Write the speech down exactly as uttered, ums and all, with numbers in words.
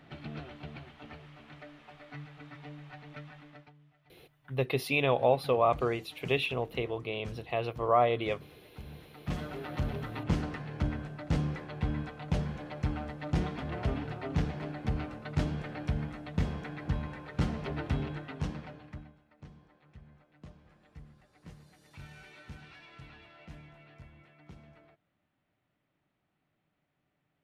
The casino also operates traditional table games and has a variety of